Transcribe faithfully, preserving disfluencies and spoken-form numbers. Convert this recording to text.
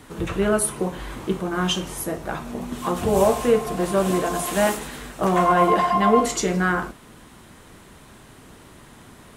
pri prilasku i ponašati se tako. Ali to opet, bez obzira na sve, ovaj, ne utiče na